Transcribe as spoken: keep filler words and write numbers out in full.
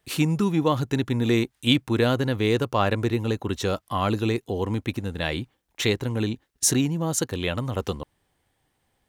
ഹിന്ദു വിവാഹത്തിന് പിന്നിലെ ഈ പുരാതന വേദ പാരമ്പര്യങ്ങളെക്കുറിച്ച് ആളുകളെ ഓർമ്മിപ്പിക്കുന്നതിനായി ക്ഷേത്രങ്ങളിൽ ശ്രീനിവാസ കല്യാണം നടത്തുന്നു.